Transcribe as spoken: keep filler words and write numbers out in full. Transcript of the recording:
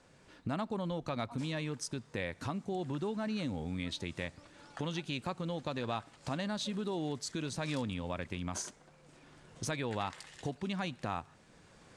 ななこの農家が組合を作って観光ぶどう狩り園を運営していて、この時期各農家では種なしぶどうを作る作業に追われています。作業はコップに入った